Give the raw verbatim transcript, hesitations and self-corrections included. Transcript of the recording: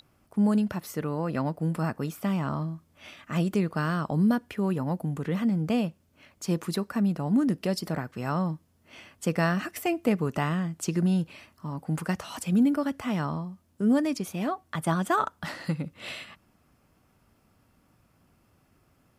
굿모닝 팝스로 영어 공부하고 있어요. 아이들과 엄마표 영어 공부를 하는데 제 부족함이 너무 느껴지더라고요. 제가 학생 때보다 지금이 어, 공부가 더 재밌는 것 같아요. 응원해주세요. 아자아자.